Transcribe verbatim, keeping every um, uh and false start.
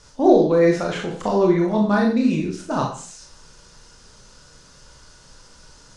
Always I shall follow you on my knees thus.